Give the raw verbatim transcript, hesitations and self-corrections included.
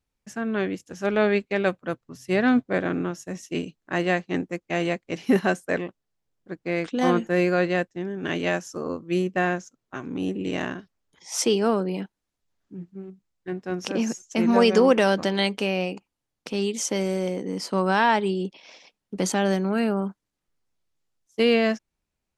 Eso no he visto, solo vi que lo propusieron, pero no sé si haya gente que haya querido hacerlo, porque como Claro, te digo, ya tienen allá su vida, su familia. sí, obvio. Ujú. Que Entonces, es, es sí lo muy veo un duro poco. tener que, que irse de, de su hogar y empezar de nuevo. Sí, es